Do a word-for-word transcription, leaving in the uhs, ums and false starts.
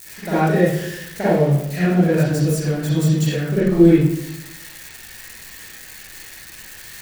Date, cavolo, è una bella sensazione, sono sincero, per cui